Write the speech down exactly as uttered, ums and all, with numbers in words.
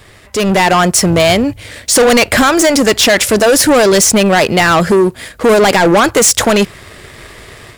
that on to men. So when it comes into the church, for those who are listening right now who who are like, I want this twenty